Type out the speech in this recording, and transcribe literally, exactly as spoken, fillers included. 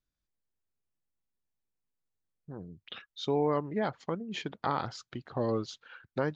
Hmm. So um yeah, funny you should ask because Nigeria